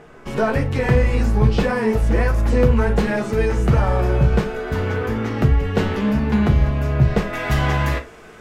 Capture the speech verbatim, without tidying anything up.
Вдалеке излучает свет в темноте звезда.